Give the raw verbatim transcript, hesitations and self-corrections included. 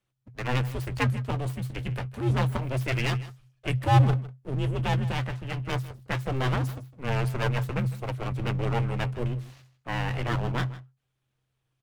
La dernière fois, c'est quatre victoires de suite, c'est l'équipe la plus en forme de Série A. Et comme au niveau de la lutte à la quatrième place, personne n'avance, euh, ces dernières semaines, ce sont la Fiorentina, Bologne, le Napoli euh, et la Roma,